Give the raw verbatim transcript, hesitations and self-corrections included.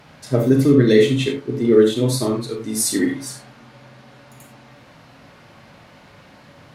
have little relationship with the original songs of these series.